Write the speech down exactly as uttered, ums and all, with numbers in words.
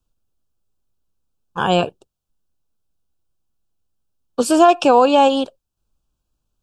Ay, usted sabe que voy a ir